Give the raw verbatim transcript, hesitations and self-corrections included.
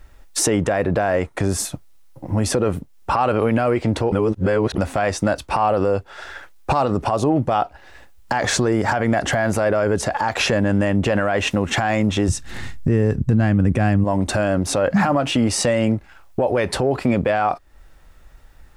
see day to day, because we sort of, part of it, we know we can talk with bear in the face, and that's part of the part of the puzzle, but actually having that translate over to action and then generational change is the, the name of the game long term. So how much are you seeing what we're talking about